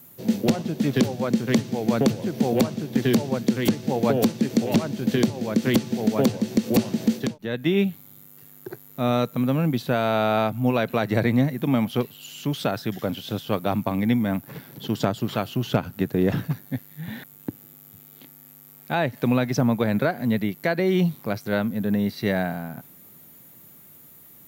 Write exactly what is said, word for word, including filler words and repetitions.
One two three four one two three four one two three four one two three four one two three four one two three four one two three four one three four one one. Jadi uh, teman-teman bisa mulai pelajarinya. Itu memang su susah sih, bukan susah-susah gampang. Ini memang susah-susah-susah gitu ya. Hai, ketemu lagi sama gue Hendra, hanya di K D I Kelas Drum Indonesia.